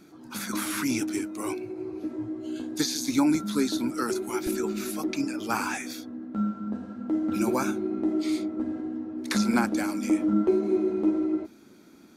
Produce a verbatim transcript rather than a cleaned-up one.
I feel free up here, bro. This is the only place on earth where I feel fucking alive. You know why? Because I'm not down there.